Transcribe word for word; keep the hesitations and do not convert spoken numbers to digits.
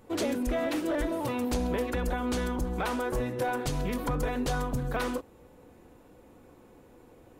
Make them come now, Mama Sita, you for bend down, come.